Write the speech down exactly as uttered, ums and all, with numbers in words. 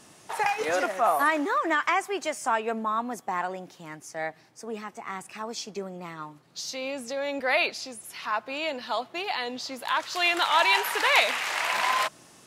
Beautiful. I know. Now, as we just saw, your mom was battling cancer, so we have to ask, how is she doing now? She's doing great. She's happy and healthy, and she's actually in the audience today.